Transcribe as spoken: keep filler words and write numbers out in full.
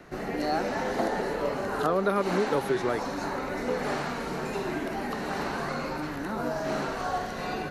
Yeah. I wonder how the meatloaf is like.